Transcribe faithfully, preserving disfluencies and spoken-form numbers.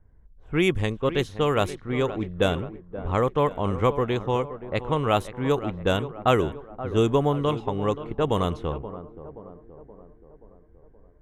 শ্ৰী ভেংকটেশ্বৰ ৰাষ্ট্ৰীয় উদ্যান ভাৰতৰ অন্ধ্ৰ প্ৰদেশৰ এখন ৰাষ্ট্ৰীয় উদ্যান আৰু জৈৱমণ্ডল সংৰক্ষিত বনাঞ্চল।